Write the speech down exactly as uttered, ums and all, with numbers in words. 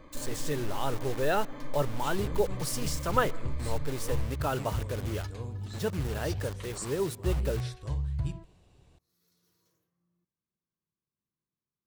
से लाल हो गया और माली को उसी समय नौकरी से निकाल बाहर कर दिया। जब निराई करते हुए उसने गलती